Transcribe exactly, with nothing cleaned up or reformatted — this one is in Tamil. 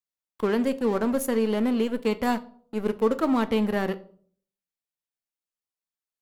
குழந்தைக்கு உடம்பு சரியில்லைன்னு லீவு கேட்டா இவர் கொடுக்க மாட்டேங்கிறாரு.